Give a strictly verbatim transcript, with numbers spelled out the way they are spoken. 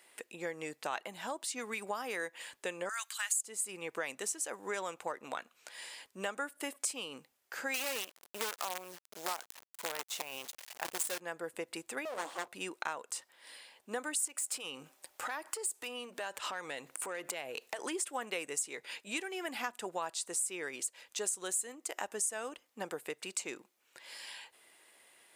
your new thought and helps you rewire the neuroplasticity in your brain. This is a real important one. Number fifteen, create your own luck for a change. Episode number fifty-three will help you out. Number sixteen, practice being Beth Harmon for a day, at least one day this year. You don't even have to watch the series. Just listen to episode number fifty-two.